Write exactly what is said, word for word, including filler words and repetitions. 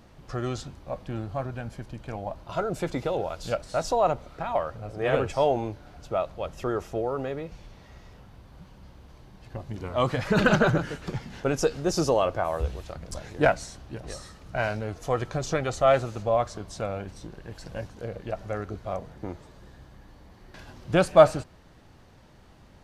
produce up to one hundred fifty kilowatts. one hundred fifty kilowatts? Yes. That's a lot of power. That's the average is. home, it's about, what, three or four maybe? You got me there. Okay. But it's a, this is a lot of power that we're talking about here. Yes, yes. Yeah. And uh, for the considering the size of the box, it's, uh, it's, it's uh, yeah, very good power. Hmm. This bus is